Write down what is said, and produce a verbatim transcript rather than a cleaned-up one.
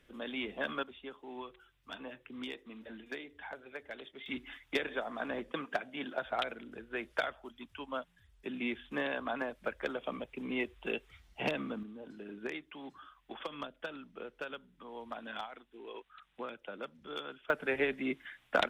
مالية هامة باش ياخذ معناها كميات من الزيت. حاجة ذاك علاش باش يرجع معناها يتم تعديل الأسعار الزيت. تعرفوا اللي انتم اللي سنة معناها تبارك الله فما كميات هامة من الزيت وفما طلب طلب ومعناها عرض وطلب. الفترة هذه تعرف